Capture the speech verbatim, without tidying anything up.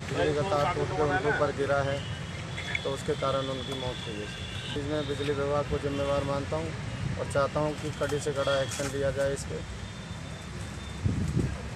बिजली का तार टूट कर उनके ऊपर गिरा है तो उसके कारण उनकी मौत हुई है। इसमें बिजली विभाग को जिम्मेवार मानता हूँ और चाहता हूँ कि कड़ी से कड़ा एक्शन लिया जाए इस पर।